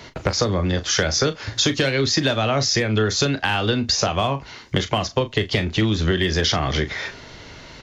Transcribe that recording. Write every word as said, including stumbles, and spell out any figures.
personne va venir toucher à ça. Ceux qui auraient aussi de la valeur, c'est Anderson, Allen puis Savard, mais je pense pas que Kent Hughes veut les échanger.